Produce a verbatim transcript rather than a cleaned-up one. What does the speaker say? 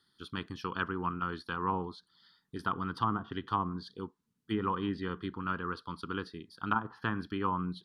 just making sure everyone knows their roles, is that when the time actually comes, it'll be a lot easier. People know their responsibilities. And that extends beyond